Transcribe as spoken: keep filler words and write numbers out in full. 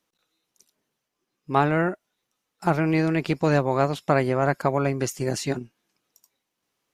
Mueller ha reunido un equipo de abogados para llevar a cabo la investigación.